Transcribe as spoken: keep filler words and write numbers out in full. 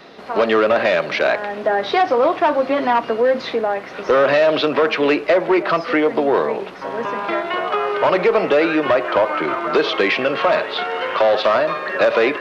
when you're in a ham shack. And uh, she has a little trouble getting out the words she likes to say. There are hams in virtually every country of the world. So listen carefully. On a given day, you might talk to this station in France. Call sign F eight